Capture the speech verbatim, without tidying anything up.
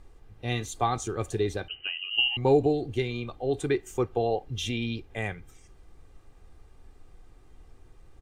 and sponsor of today's episode, Mobile Game Ultimate Football G M.